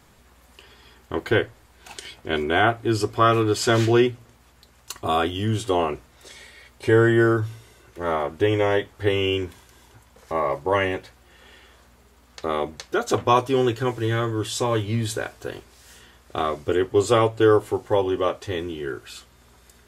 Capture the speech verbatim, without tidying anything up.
Okay, and that is the pilot assembly uh, used on Carrier, uh, Day-Night, Payne, uh, Bryant. Uh, that's about the only company I ever saw use that thing. Uh, but it was out there for probably about ten years.